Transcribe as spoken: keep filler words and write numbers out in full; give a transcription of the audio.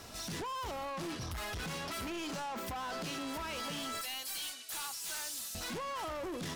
Whoa! Nigga fucking white. We sending cops and whoa!